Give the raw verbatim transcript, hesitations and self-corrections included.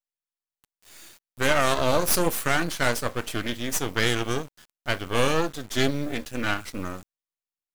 There are also franchise opportunities available at World Gym International.